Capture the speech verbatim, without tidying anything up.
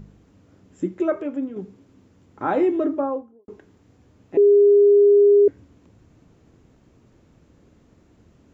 Cyclop Avenue, I Merbau Road.